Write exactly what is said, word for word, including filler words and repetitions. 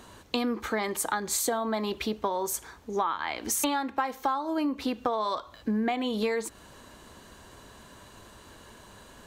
imprints on so many people's lives. And by following people many years